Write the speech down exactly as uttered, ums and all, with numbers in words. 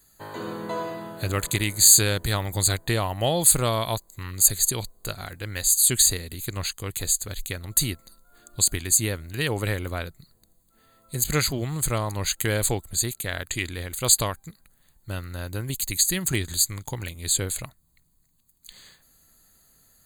Edvard Griegs pianokonsert i A-moll fra atten sekstiåtte er det mest suksessrike norske orkesterverket gjennom tiden, og spilles jevnlig over hele verden. Inspirasjonen fra norsk folkemusikk er tydelig helt fra starten, men den viktigste innflytelsen kom lenger sørfra.